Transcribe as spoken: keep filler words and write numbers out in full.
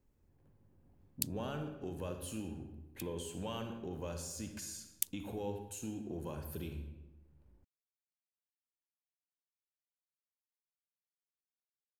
one over two plus one over six equal two over three.